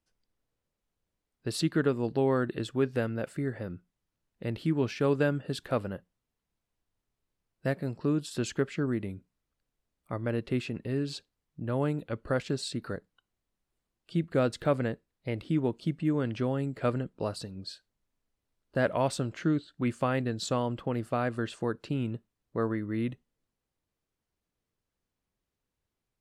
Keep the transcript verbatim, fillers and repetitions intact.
The secret of the Lord is with them that fear him, and he will show them his covenant. That concludes the scripture reading. Our meditation is knowing a precious secret. Keep God's covenant, and he will keep you enjoying covenant blessings. That awesome truth we find in Psalm twenty-five, verse fourteen, where we read,